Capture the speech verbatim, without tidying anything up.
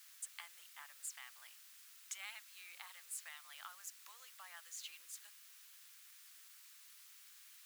and the Addams Family. Damn you, Addams Family. I was bullied by other students for